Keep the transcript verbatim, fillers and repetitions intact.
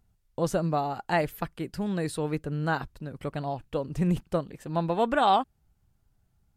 Och sen bara, nej fuck it, hon har ju sovit en nap nu klockan arton till nitton liksom. Man bara, vad bra.